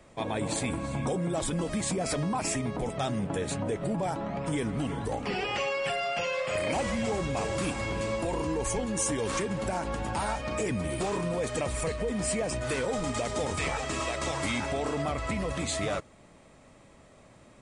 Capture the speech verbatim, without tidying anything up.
Amaizí, con las noticias más importantes de Cuba y el mundo. Radio Martí, por los once ochenta A M, por nuestras frecuencias de onda corta y por Martí Noticias.